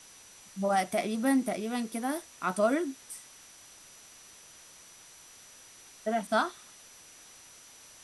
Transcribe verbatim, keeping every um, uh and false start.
هو تقريبا تقريبا كده عطارد. طلع صح.